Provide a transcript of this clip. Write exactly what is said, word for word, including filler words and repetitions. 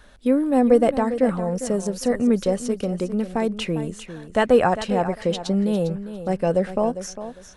You remember that Doctor Holmes says of certain majestic and dignified trees that they ought to have a Christian name, like other folks?